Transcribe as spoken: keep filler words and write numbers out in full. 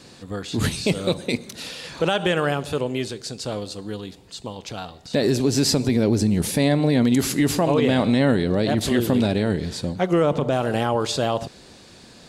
verses. Really? So. But I've been around fiddle music since I was a really small child. So. Now, is, was this something that was in your family? I mean, you're, you're from oh, the yeah. mountain area, right? Absolutely. You're, you're from that area, so. I grew up about an hour south.